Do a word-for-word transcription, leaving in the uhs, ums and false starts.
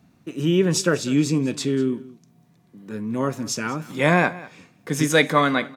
He even starts using the two, the north and south. Yeah, because he's like going like